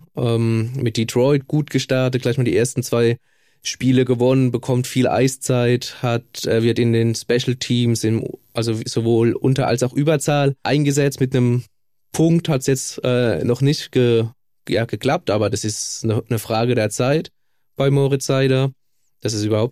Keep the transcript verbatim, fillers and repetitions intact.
ähm, mit Detroit gut gestartet, gleich mal die ersten zwei Spiele gewonnen, bekommt viel Eiszeit, hat äh, wird in den Special Teams, im, also sowohl Unter- als auch Überzahl eingesetzt. Mit einem Punkt hat es jetzt äh, noch nicht ge, ja, geklappt, aber das ist eine, eine Frage der Zeit bei Moritz Seider. Das ist überhaupt